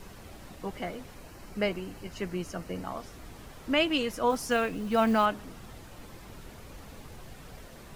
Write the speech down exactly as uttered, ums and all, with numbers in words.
Okay, maybe it should be something else. Maybe it's also you're not